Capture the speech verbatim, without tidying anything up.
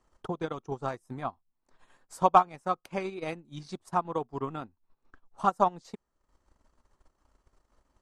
토대로 조사했으며 서방에서 케이엔 이십삼으로 부르는 화성 십